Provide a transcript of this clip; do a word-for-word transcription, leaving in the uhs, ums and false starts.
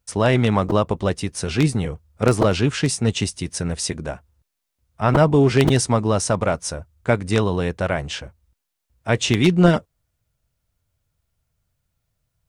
Слайми могла поплатиться жизнью, разложившись на частицы навсегда. Она бы уже не смогла собраться, как делала это раньше. Очевидно,